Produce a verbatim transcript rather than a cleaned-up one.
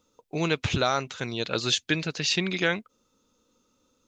ohne Plan trainiert. Also ich bin tatsächlich hingegangen